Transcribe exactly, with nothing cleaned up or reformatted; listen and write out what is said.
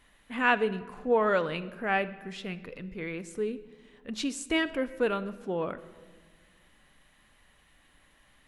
"Have any quarreling," cried Grushenka imperiously, and she stamped her foot on the floor.